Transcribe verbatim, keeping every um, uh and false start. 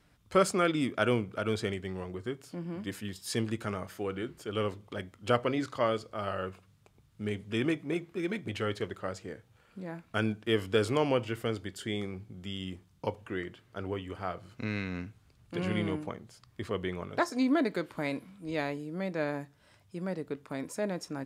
Personally, I don't I don't see anything wrong with it. Mm-hmm. If you simply cannot afford it. A lot of like Japanese cars are make they make make they make majority of the cars here. Yeah. And if there's not much difference between the upgrade and what you have, mm. there's mm. really no point, if we're being honest. That's you made a good point. Yeah, you made a you made a good point. Say no to